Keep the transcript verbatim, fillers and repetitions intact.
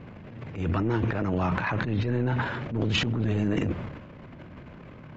iyo bannaankana waa ka xaqiijinaynaa muqdisho gudaheedana